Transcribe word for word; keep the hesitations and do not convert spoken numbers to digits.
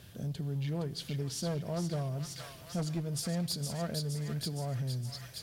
and to rejoice, for they said, our God has given Samson our enemy into our hands,